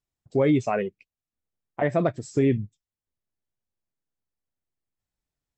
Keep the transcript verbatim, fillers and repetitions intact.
كويس عليك، حاجه تساعدك في الصيد.